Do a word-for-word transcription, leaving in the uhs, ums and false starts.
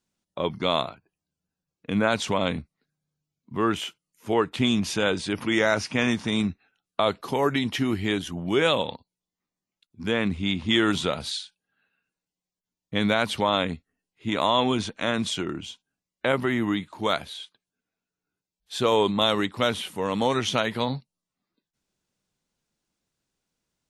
of God. And that's why verse fourteen says, if we ask anything according to his will, then he hears us. And that's why he always answers every request. So my request for a motorcycle,